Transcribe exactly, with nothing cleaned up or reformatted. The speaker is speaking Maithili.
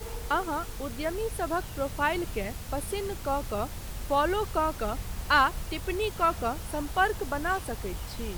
अहाँ उद्यमीसभक प्रोफाइलकेँ पसिन्न कऽ कऽ, फॉलो कऽ कऽ आ टिप्पणी कऽ कऽ सम्पर्क बना सकैत छी।